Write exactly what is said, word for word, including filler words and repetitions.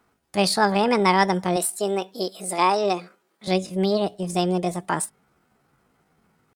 Пришло время народам Палестины и Израиля жить в мире и взаимной безопасности.